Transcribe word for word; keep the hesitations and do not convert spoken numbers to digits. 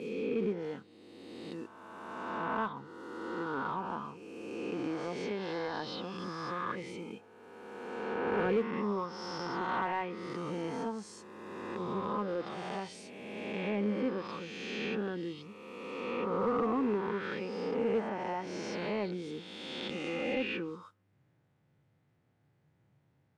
Les courses à la innocence pour notre place et votre chemin de vie. Oh mon frère, à se réaliser chaque jour.